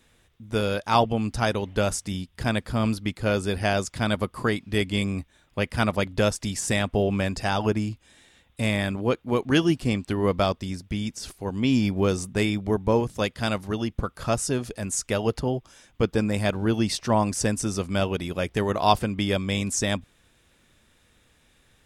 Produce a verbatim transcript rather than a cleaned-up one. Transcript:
the album title Dusty kind of comes because it has kind of a crate digging, like kind of like Dusty sample mentality. And what, what really came through about these beats for me was they were both like kind of really percussive and skeletal, but then they had really strong senses of melody. Like there would often be a main sample